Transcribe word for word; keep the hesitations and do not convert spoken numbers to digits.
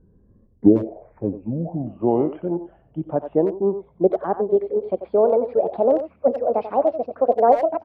doch versuchen sollten, die Patienten mit Atemwegsinfektionen zu erkennen und zu unterscheiden zwischen Covid neunzehn